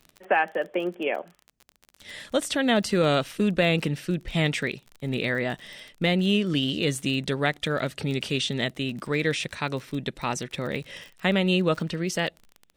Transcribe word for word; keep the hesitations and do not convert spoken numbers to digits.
Sasha, thank you. Let's turn now to a food bank and food pantry in the area. Man-Yi Lee is the Director of Communication at the Greater Chicago Food Depository. Hi, Man-Yi. Welcome to Reset.